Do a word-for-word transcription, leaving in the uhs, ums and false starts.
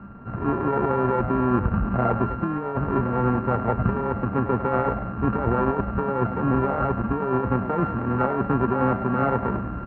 The steel is going to have floors and things like that. People have workforce, and you have to deal with inflation. You know, things are going up dramatically.